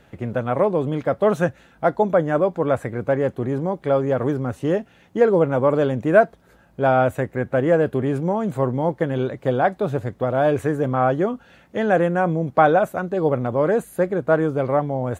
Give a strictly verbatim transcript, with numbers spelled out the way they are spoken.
de Quintana Roo dos mil catorce, acompañado por la secretaria de Turismo, Claudia Ruiz Massieu, y el gobernador de la entidad. La Secretaría de Turismo informó que, en el, que el acto se efectuará el seis de mayo en la Arena Moon Palace ante gobernadores, secretarios del ramo estatal